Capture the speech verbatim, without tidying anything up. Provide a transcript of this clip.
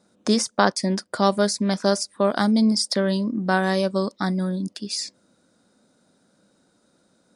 This patent covers methods for administering variable annuities.